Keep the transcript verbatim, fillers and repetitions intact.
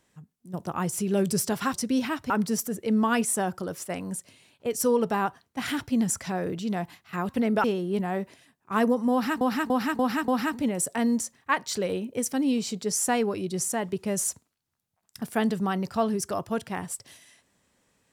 not that I see loads of stuff have to be happy. I'm just in my circle of things. It's all about the happiness code, you know, how can be, you know, I want more happy, more happy, more happy, more happy, more happiness. And actually, it's funny you should just say what you just said, because a friend of mine, Nicole, who's got a podcast,